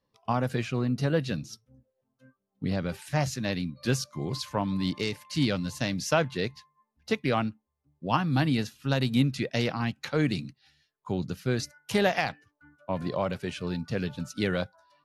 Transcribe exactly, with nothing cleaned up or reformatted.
artificial intelligence. We have a fascinating discourse from the F T on the same subject, particularly on why money is flooding into A I coding, called the first killer app of the artificial intelligence era.